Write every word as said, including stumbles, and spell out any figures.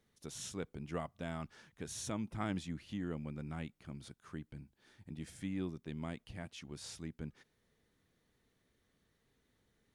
to slip and drop down, because sometimes you hear them when the night comes a-creeping, and you feel that they might catch you a-sleeping.